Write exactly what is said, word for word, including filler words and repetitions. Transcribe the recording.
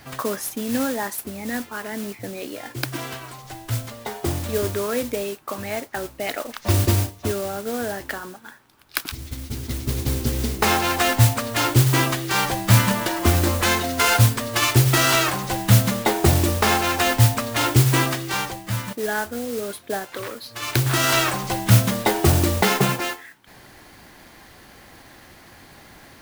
Cocino la cena para mi familia. Yo doy de comer al perro. Yo hago la cama. Lavo los platos.